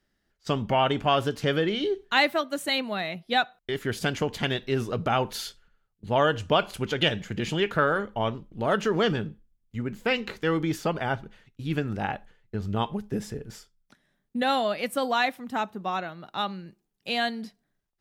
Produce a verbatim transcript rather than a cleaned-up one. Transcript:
some body positivity. I felt the same way. Yep. If your central tenet is about large butts, which again traditionally occur on larger women, you would think there would be some aspect. Even that is not what this is. No, it's a lie from top to bottom. Um, and